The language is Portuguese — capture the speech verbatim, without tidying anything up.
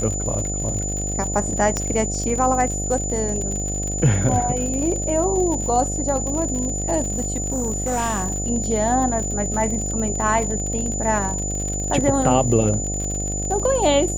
Claro, claro. Capacidade criativa, ela vai se esgotando. Aí eu gosto de algumas músicas do tipo, sei lá, indianas, mas mais instrumentais, assim, pra fazer tipo um... tabla. Não conheço.